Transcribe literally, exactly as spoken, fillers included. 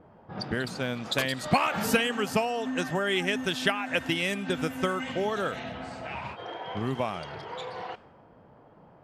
Pearson, same spot, same result as where he hit the shot at the end of the third quarter. Ruban.